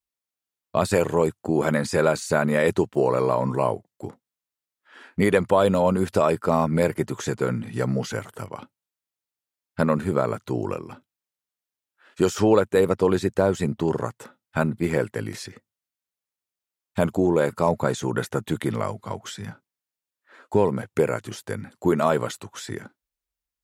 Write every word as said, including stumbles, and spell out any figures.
Ase roikkuu hänen selässään ja etupuolella on laukku. Niiden paino on yhtä aikaa merkityksetön ja musertava. Hän on hyvällä tuulella. Jos huulet eivät olisi täysin turrat, hän viheltelisi. Hän kuulee kaukaisuudesta tykinlaukauksia. Kolme perätysten kuin aivastuksia.